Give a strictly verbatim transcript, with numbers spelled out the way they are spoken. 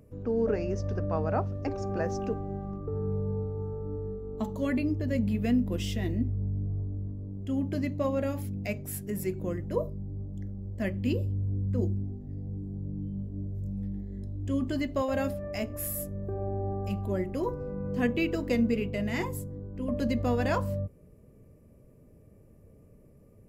two raised to the power of x plus two. According to the given question, two to the power of x is equal to thirty-two. two to the power of x equal to thirty-two can be written as two to the power of